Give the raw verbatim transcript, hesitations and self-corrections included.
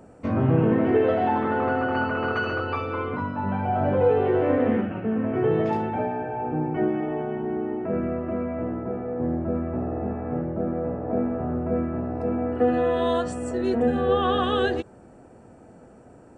Расцветали